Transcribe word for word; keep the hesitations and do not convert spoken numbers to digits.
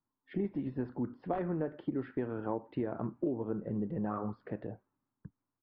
Schließlich ist das gut zweihundert Kilo schwere Raubtier am oberen Ende der Nahrungskette.